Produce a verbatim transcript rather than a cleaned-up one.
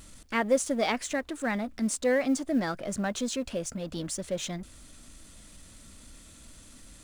Add this to the extract of rennet and stir into the milk as much as your taste may deem sufficient.